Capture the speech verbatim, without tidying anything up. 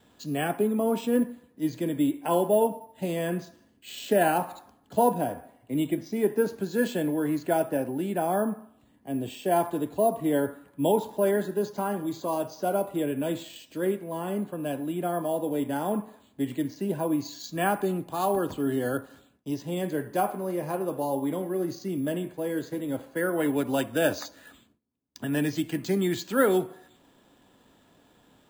Snapping motion is going to be elbow, hands, shaft, club head. And you can see at this position where he's got that lead arm and the shaft of the club here, most players at this time, we saw it set up. He had a nice straight line from that lead arm all the way down. But you can see how he's snapping power through here. His hands are definitely ahead of the ball. We don't really see many players hitting a fairway wood like this. And then as he continues through,